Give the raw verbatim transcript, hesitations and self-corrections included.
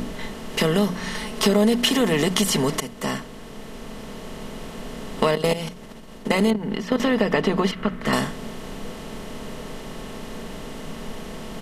별로 결혼의 필요를 느끼지 못했다. 원래 나는 소설가가 되고 싶었다.